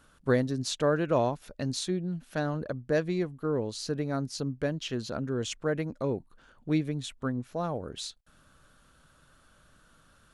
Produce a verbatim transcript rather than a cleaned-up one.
Brandon started off and soon found a bevy of girls sitting on some benches under a spreading oak, weaving spring flowers.